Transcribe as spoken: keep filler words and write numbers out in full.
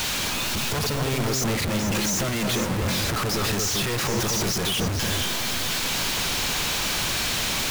Bottomley was nicknamed Sunny Joe because of his cheerful disposition.